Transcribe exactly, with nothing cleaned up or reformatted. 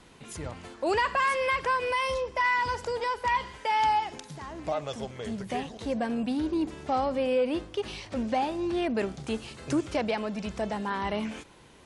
Una panna commenta allo studio sette. Salve panna commenta. Vecchi e bambini, poveri e ricchi, belli e brutti. Tutti abbiamo diritto ad amare.